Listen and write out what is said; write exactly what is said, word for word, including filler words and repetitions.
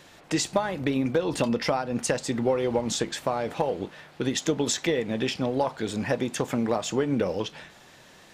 Despite being built on the tried and tested Warrior one sixty-five hull, with its double skin, additional lockers and heavy toughened glass windows,